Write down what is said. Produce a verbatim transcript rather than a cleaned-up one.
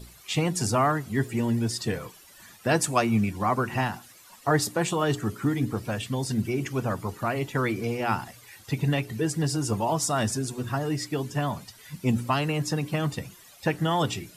Chances are you're feeling this too. That's why you need Robert Half. Our specialized recruiting professionals engage with our proprietary A I to connect businesses of all sizes with highly skilled talent in finance and accounting, technology,